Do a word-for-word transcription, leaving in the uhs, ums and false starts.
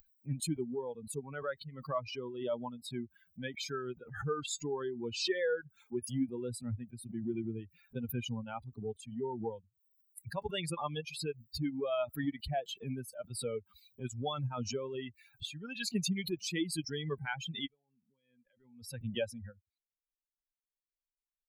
into the world. And so whenever I came across Jolie, I wanted to make sure that her story was shared with you, the listener. I think this will be really, really beneficial and applicable to your world. A couple things that I'm interested to uh, for you to catch in this episode is, one, how Jolie, she really just continued to chase a dream or passion even when everyone was second guessing her.